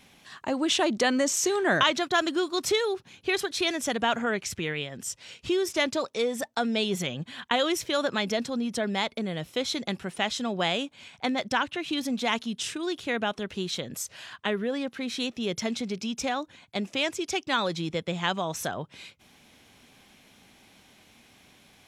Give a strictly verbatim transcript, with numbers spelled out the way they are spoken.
I wish I'd done this sooner. I jumped on the Google, too. Here's what Shannon said about her experience. Hughes Dental is amazing. I always feel that my dental needs are met in an efficient and professional way, and that Doctor Hughes and Jackie truly care about their patients. I really appreciate the attention to detail and fancy technology that they have also.